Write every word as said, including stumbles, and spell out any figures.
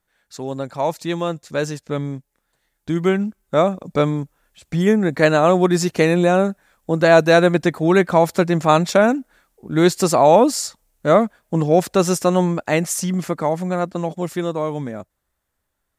So, und dann kauft jemand, weiß ich, beim Dübeln, ja, beim Spielen, keine Ahnung, wo die sich kennenlernen, und der, der, der mit der Kohle kauft halt den Pfandschein, löst das aus, ja, und hofft, dass es dann um eins Komma sieben verkaufen kann, hat dann nochmal vierhundert Euro mehr.